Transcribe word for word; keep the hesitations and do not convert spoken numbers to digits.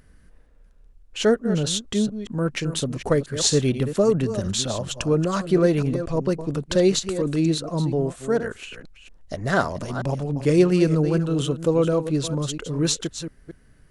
Certain astute merchants of the Quaker City devoted themselves to inoculating the public with a taste for these humble fritters, and now they bubble gaily in the windows of Philadelphia's most aristocratic